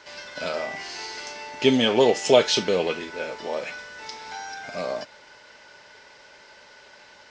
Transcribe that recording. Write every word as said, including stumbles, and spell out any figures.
Uh, give me a little flexibility that way. Uh,